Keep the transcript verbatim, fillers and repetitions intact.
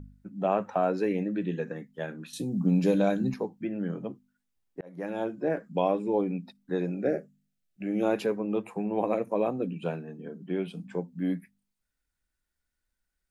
Daha taze yeni biriyle denk gelmişsin. Güncel halini çok bilmiyordum. Ya genelde bazı oyun tiplerinde dünya çapında turnuvalar falan da düzenleniyor biliyorsun. Çok büyük